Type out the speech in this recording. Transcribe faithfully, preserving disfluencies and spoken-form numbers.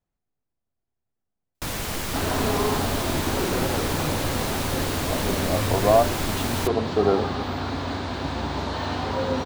O zaman ikinci sorumu soruyorum.